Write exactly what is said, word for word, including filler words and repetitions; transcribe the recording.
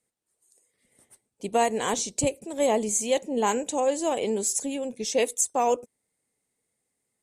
Die beiden Architekten realisierten Landhäuser, Industrie- und Geschäftsbauten.